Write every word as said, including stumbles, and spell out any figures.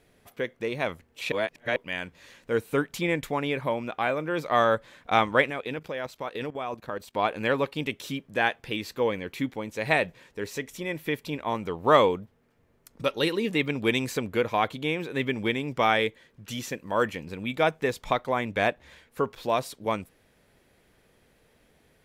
pick. They have right, man. They're thirteen and twenty at home. The Islanders are um, right now in a playoff spot, in a wild card spot, and they're looking to keep that pace going. They're two points ahead. They're sixteen and fifteen on the road. But lately, they've been winning some good hockey games, and they've been winning by decent margins. And we got this puck line bet for plus one